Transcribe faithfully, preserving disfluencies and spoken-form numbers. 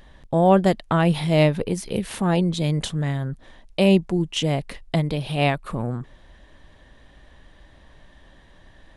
All that I have is a fine gentleman, a bootjack, and a hair comb.